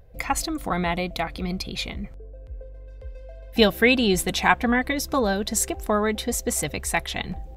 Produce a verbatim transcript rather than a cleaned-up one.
Custom formatted documentation. Feel free to use the chapter markers below to skip forward to a specific section.